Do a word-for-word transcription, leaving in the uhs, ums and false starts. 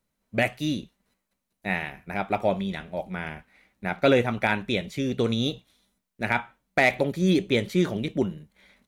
แบล็กกี้อ่านะครับแล้วพอมีหนังออกมานะครับก็เลยทำการเปลี่ยนชื่อตัวนี้นะครับแปลกตรงที่เปลี่ยนชื่อของญี่ปุ่น